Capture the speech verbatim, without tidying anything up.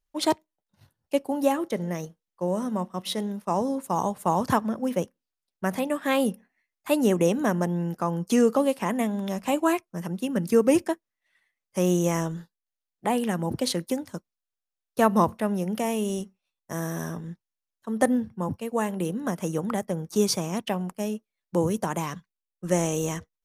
Cuốn sách, cái cuốn giáo trình này của một học sinh phổ phổ phổ thông á quý vị, mà thấy nó hay, thấy nhiều điểm mà mình còn chưa có cái khả năng, a, khái quát, mà thậm chí mình chưa biết á, thì, à, đây là một cái sự chứng thực cho một trong những cái, à, thông tin, một cái quan điểm mà thầy Dũng đã từng chia sẻ trong cái buổi tọa đàm về, à